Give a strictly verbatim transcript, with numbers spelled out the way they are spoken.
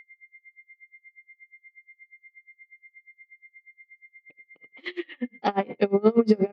Ai, eu amo jogar